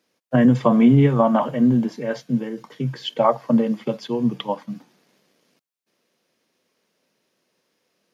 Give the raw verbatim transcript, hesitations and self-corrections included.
Seine Familie war nach Ende des Ersten Weltkriegs stark von der Inflation betroffen.